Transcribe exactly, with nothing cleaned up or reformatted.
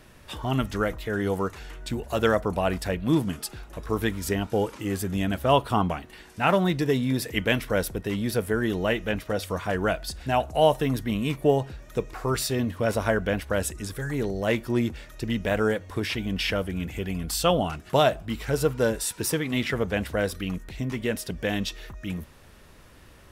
ton of direct carryover to other upper body type movements. A perfect example is in the N F L Combine. Not only do they use a bench press, but they use a very light bench press for high reps. Now, all things being equal, the person who has a higher bench press is very likely to be better at pushing and shoving and hitting and so on. But because of the specific nature of a bench press being pinned against a bench, being